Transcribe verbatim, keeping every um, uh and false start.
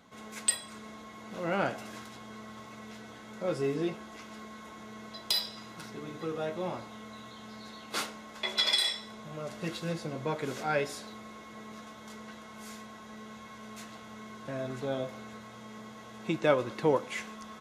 Alright. That was easy. Let's see if we can put it back on. I'm going to pitch this in a bucket of ice. And uh, heat that with a torch.